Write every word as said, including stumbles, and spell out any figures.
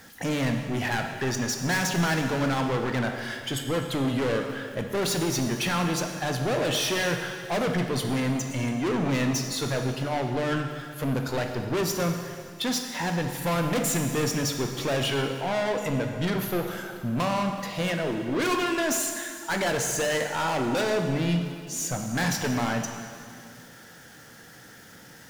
And we have business masterminding going on, where we're going to just work through your adversities and your challenges, as well as share other people's wins and your wins, so that we can all learn from the collective wisdom. Just having fun, mixing business with pleasure, all in the beautiful Montana wilderness. I gotta say, I love me some masterminds.